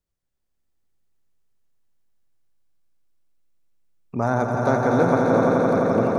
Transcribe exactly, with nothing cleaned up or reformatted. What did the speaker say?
ما كنت هكلمك كنت هكلمك